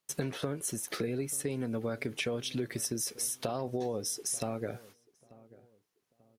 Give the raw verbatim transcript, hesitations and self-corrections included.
This influence is clearly seen in the work of George Lucas's "Star Wars" saga.